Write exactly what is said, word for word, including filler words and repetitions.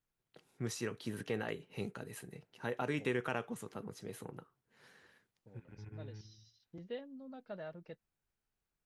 むしろ気づけない変化ですね。はい、歩いてるからこそ楽しめそうな。そうなんですよ。なので、自然の中で歩け